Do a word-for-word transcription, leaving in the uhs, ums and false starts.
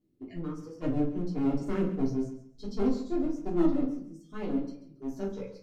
The Master Study continued design courses to teach students the rudiments of this highly technical subject.